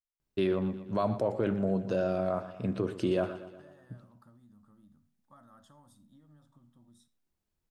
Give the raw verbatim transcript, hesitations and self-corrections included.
Sì, un- va un po' quel mood eh, in Turchia. Eh, ho capito, ho capito. Guarda, facciamo così, io mi ascolto questo.